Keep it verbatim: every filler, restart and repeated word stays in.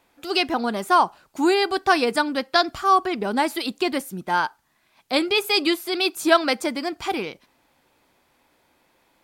두 개 병원에서 구 일부터 예정됐던 파업을 면할 수 있게 됐습니다. 엠비씨 뉴스 및 지역 매체 등은 팔 일